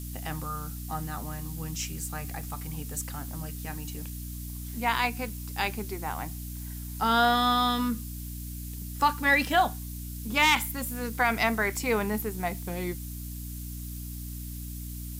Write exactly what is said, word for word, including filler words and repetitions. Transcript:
the Ember on that one when she's like, I fucking hate this cunt. I'm like, yeah, me too. Yeah, I could I could do that one. Um, fuck, marry, kill. Yes, this is from Ember too, and this is my fave.